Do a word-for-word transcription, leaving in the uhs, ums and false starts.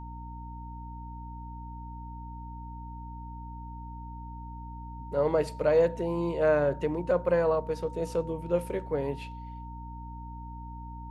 Não, mas praia tem, é, tem muita praia lá, o pessoal tem essa dúvida frequente.